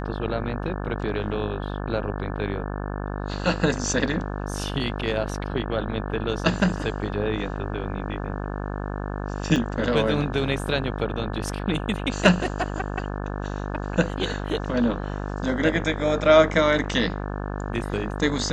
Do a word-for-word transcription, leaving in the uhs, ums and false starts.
Tú solamente prefieres los, la ropa interior. ¿En serio? Sí, qué asco. Igualmente los el cepillo de dientes de un indigente. Sí, pero Pues de bueno. un, de un extraño, perdón, yo es que un indigente. Bueno, yo creo que tengo otra que a ver qué. Listo, listo. ¿Te gusta?